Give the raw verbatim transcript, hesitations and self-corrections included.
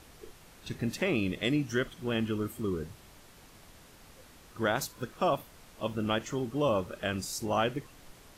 To contain any dripped glandular fluid. Grasp the cuff of the nitrile glove and slide the